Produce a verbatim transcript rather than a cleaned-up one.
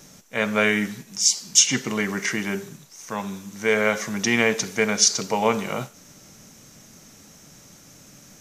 and they stupidly retreated from there, from Udine to Venice to Bologna.